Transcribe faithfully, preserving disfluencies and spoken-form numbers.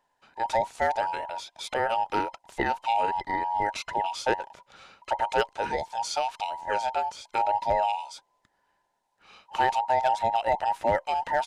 Until further notice, starting at five p m on March twenty-seventh, to protect the health and safety of residents and employees. Clayton buildings will be open for in-person